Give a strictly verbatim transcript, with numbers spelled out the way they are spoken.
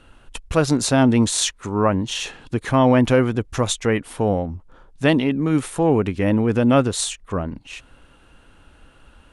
pleasant-sounding scrunch, the car went over the prostrate form. Then it moved forward again with another scrunch.